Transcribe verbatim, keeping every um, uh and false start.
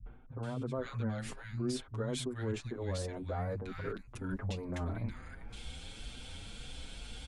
Surrounded by friends, Bruce gradually wasted away and died in thirteen twenty-nine.